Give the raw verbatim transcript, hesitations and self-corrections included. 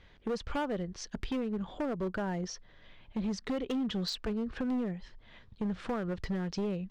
It was Providence appearing in horrible guise, and his good angel springing from the earth in the form of Thénardier.